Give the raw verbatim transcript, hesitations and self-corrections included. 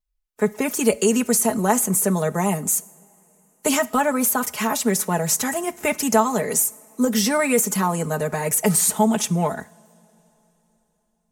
for fifty to eighty percent less than similar brands. They have buttery soft cashmere sweaters starting at fifty dollars, luxurious Italian leather bags, and so much more.